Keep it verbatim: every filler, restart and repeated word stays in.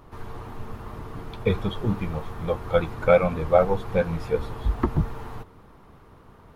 Estos últimos los calificaron de vagos perniciosos.